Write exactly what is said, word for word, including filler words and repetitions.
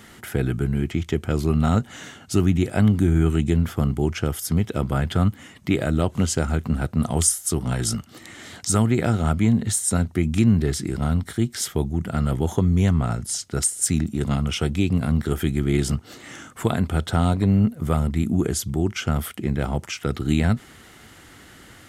Notfälle benötigte Personal sowie die Angehörigen von Botschaftsmitarbeitern, die Erlaubnis erhalten hatten, auszureisen. Saudi-Arabien ist seit Beginn des Iran-Kriegs vor gut einer Woche mehrmals das Ziel iranischer Gegenangriffe gewesen. Vor ein paar Tagen war die U S-Botschaft in der Hauptstadt Riad